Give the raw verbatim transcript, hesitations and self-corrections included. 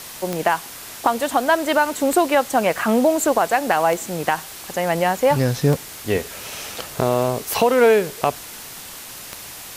봅니다. 광주 전남지방 중소기업청의 강봉수 과장 나와 있습니다. 과장님 안녕하세요. 안녕하세요. 예, 어, 설을 앞